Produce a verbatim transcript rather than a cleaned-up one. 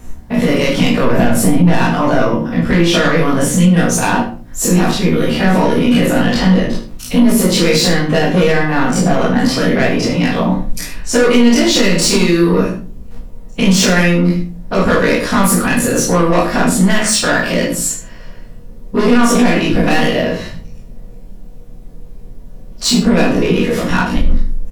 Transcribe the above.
I feel like I can't go without saying that, although I'm pretty sure everyone listening knows that. So we have to be really careful leaving kids unattended in a situation that they are not developmentally ready to handle. So in addition to ensuring appropriate consequences for what comes next for our kids, we can also try to be preventative to prevent the behavior from happening.